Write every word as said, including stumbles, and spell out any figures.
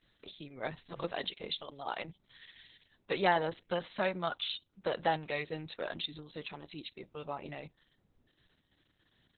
humorous sort of educational line. But yeah, there's there's so much that then goes into it, and she's also trying to teach people about, you know,